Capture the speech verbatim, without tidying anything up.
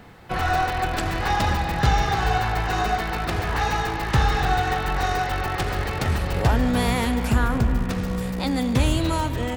One man come in the name of